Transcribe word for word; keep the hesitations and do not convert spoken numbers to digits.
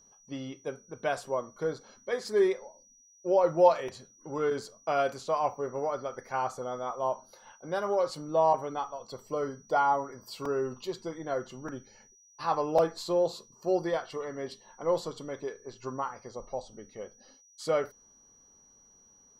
the, the, the best one. Because basically what I wanted was uh, to start off with, I wanted like the castle and that lot. And then I wanted some lava and that lot to flow down and through, just to, you know, to really have a light source for the actual image, and also to make it as dramatic as I possibly could. So